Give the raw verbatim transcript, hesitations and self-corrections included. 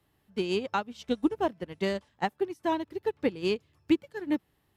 දේ අවිශ්ක ගුණවර්ධනට ඇෆ්ගනිස්තාන ක්‍රිකට් පෙළේ පිතිකරන